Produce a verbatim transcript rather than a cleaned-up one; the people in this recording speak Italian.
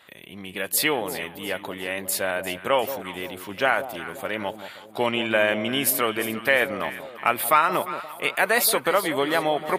immigrazione, di accoglienza dei profughi, dei rifugiati. Lo faremo con il ministro dell'Interno Alfano. E adesso però vi vogliamo proporre